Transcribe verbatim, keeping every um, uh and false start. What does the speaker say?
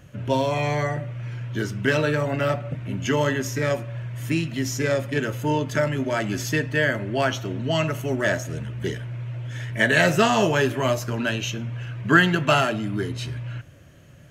bar. Just belly on up, enjoy yourself, feed yourself, get a full tummy while you sit there and watch the wonderful wrestling event. And as always, Roscoe Nation, bring the bayou with you.